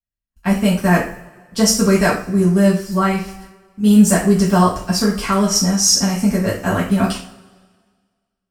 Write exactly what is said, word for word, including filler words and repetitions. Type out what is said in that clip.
I think that just the way that we live life means that we develop a sort of callousness, and I think of it like, you know,